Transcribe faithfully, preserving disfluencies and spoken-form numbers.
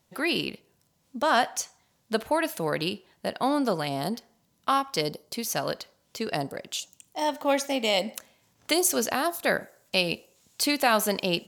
agreed, but the Port Authority that owned the land opted to sell it to Enbridge. Of course they did. This was after a two thousand eight